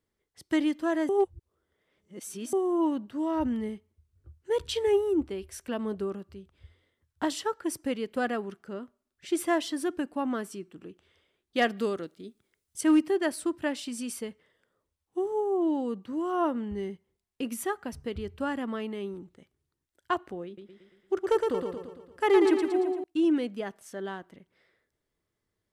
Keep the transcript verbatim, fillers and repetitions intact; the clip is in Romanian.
Speritoarea zis, "O, Doamne, mergi înainte!" exclamă Dorothy. Așa că sperietoarea urcă și se așeză pe coama zidului, iar Dorothy se uită deasupra și zise, "O, Doamne!" exact ca sperietoarea mai înainte. Apoi urcă Toto, care începu imediat să latre.